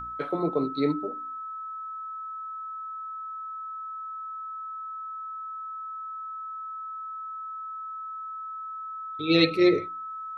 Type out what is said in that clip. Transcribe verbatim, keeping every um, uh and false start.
como con tiempo. Y hay que,